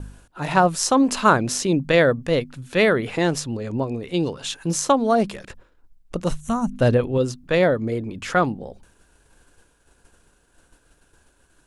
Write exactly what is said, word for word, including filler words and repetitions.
I have sometimes seen bear baked very handsomely among the English, and some like it, but the thought that it was bear made me tremble.